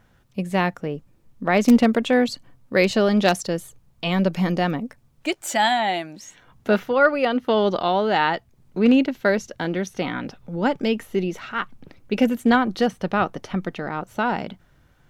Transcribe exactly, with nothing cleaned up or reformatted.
Exactly. Rising temperatures, racial injustice, and a pandemic. Good times. Before we unfold all that, we need to first understand what makes cities hot, because it's not just about the temperature outside.